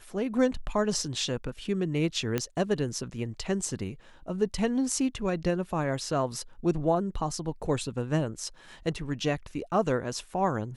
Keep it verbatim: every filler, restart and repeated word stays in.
Flagrant partisanship of human nature is evidence of the intensity of the tendency to identify ourselves with one possible course of events and to reject the other as foreign